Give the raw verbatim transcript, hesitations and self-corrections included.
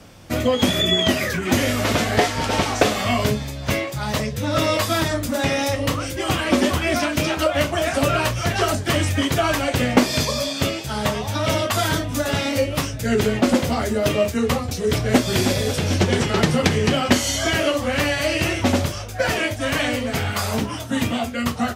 Of the rocks which they create, there's not to be a better way, better day now. Free from them crack.